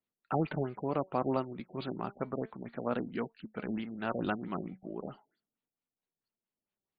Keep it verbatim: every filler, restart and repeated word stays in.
Altri ancora parlano di cose macabre come cavare gli occhi per eliminare l'anima impura.